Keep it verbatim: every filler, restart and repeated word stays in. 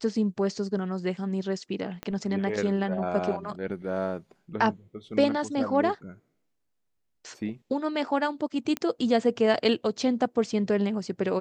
estos impuestos que no nos dejan ni respirar, que nos tienen aquí en la nuca, que Verdad, uno verdad. Los impuestos son una apenas cosa mejora, loca. Sí, uno mejora un poquitito y ya se queda el ochenta por ciento del negocio, pero